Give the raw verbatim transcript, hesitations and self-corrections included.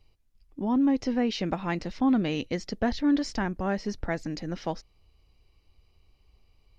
One motivation behind taphonomy is to better understand biases present in the fossil.